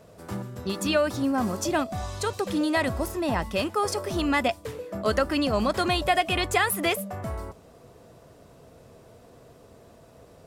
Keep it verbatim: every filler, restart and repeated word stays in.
日用品はもちろん、ちょっと気になるコスメや健康食品までお得にお求めいただけるチャンスです。